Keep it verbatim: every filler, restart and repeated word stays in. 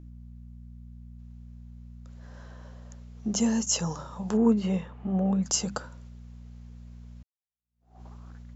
дятел вуди мультик